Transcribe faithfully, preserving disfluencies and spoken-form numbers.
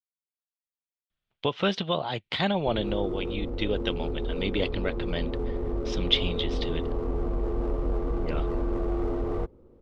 But first of all, I kind of want to know what you do at the moment, and maybe I can recommend some changes to it. Yeah.